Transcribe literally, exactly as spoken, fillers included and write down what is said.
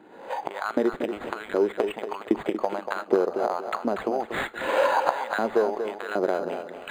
je americký úspešný politický komentátor Thomas Woods a jej názov je teda vravný.